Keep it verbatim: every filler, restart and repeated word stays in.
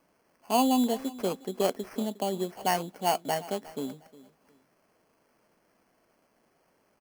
How long does it take to get to Singapore use Flying Cloud by taxi?